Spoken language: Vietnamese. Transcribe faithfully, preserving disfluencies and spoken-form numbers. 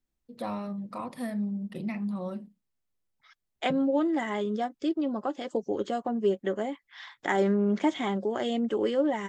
cho có thêm kỹ năng thôi. Em muốn là giao tiếp nhưng mà có thể phục vụ cho công việc được ấy. Tại khách hàng của em chủ yếu là